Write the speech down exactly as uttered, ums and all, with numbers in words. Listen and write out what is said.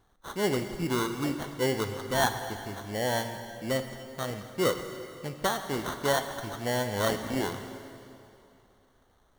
Slowly, Peter reached over his back with his long, left hind foot and thoughtfully stropped his long right ear.